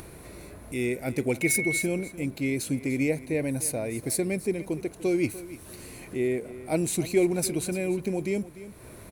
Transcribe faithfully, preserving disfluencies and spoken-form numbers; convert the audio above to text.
eh, ante cualquier situación en que su integridad esté amenazada, y especialmente en el contexto de B I F. Eh, han surgido algunas situaciones en el último tiempo